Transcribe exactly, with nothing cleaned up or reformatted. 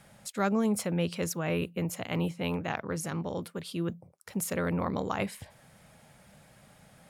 struggling to make his way into anything that resembled what he would consider a normal life.